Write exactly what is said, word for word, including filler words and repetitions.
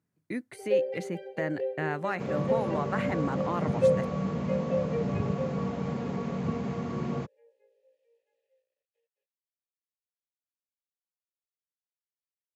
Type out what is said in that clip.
yksi sitten äh, vaihdoin koulua vähemmän arvostettu.